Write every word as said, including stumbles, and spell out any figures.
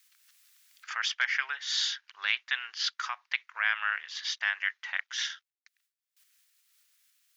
For specialists, Layton's Coptic grammar is a standard text.